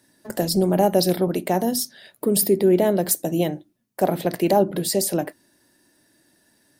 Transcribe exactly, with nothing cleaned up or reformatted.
Actes numerades i rubricades constituiran l'expedient, que reflectirà el procés selectiu.